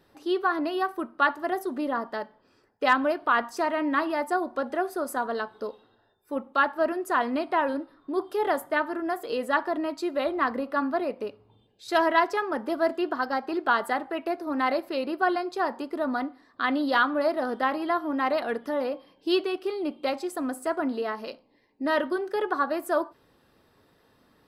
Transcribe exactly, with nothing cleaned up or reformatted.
ही वाहने या फुटपाथवरच उभी राहतात, त्यामुळे पादचाऱ्यांना याचा उपद्रव सोसावा लागतो. फुटपाथवरून चालणे टाळून मुख्य रस्त्यावरूनच ये-जा करण्याची वेळ नागरिकांवर येते. शहराच्या मध्यवर्ती भागातील बाजारपेठेत होणारे फेरीवाल्यांचे अतिक्रमण आणि यामुळे रहदारीला होणारे अडथळे ही देखील नित्याची समस्या बनली आहे. नरगुंदकर भावे चौक